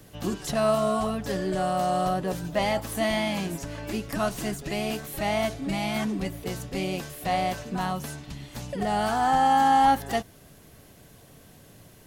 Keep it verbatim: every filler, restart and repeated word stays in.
who told a lot of bad things, because this big fat man with this big fat mouth loved that